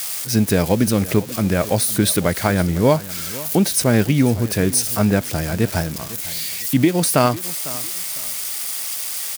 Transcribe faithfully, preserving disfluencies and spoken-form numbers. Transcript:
sind der Robinson Club an der Ostküste bei Caya Mayor und zwei Rio Hotels an der Playa de Palma. Iberostar